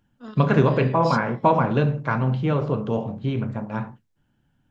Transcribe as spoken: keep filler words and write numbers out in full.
อืมันก็ถือว่าเป็นเป้าหมายมเป้าหมายเรื่องการท่องเที่ยวส่วนตัวของพี่เหมือนกันนะ